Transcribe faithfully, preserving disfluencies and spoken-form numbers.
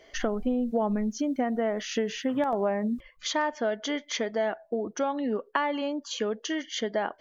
收听我们今天的时事要闻。沙特支持的武装与阿联酋支持的